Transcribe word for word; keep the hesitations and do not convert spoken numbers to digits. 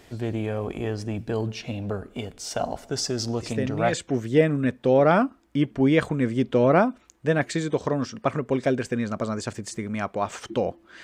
video is the build chamber itself. This is looking direct. Τις ταινίες που βγαίνουν τώρα ή που έχουν βγει τώρα δεν αξίζει το χρόνο σου. Υπάρχουν πολύ καλύτερες ταινίες να πας να δεις αυτή τη στιγμή από αυτό.